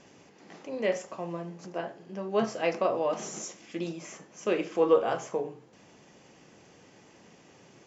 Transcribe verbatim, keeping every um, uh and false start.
I think that's common but the worst I got was fleas so it followed us home